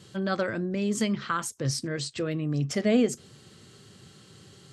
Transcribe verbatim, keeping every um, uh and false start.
Another amazing hospice nurse joining me today is